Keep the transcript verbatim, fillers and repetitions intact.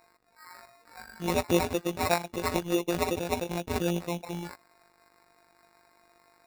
Una testa pensante seguiva queste affermazioni con commozione.